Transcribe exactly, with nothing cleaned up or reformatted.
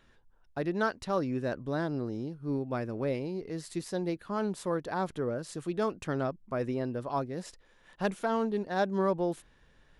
I did not tell you that Blandly, who, by the way, is to send a consort after us if we don't turn up by the end of August, had found an admirable